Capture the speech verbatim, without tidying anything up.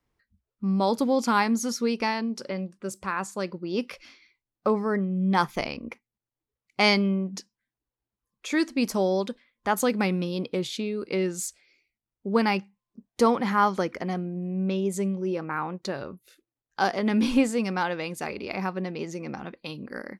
multiple times this weekend and this past like week over nothing. And truth be told, that's like my main issue is when I don't have like an amazingly amount of uh, an amazing amount of anxiety. I have an amazing amount of anger.